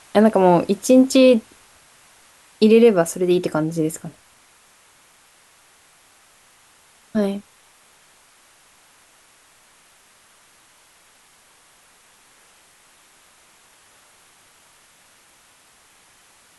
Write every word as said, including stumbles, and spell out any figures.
え、なんかもう一日入れればそれでいいって感じですかね。はい。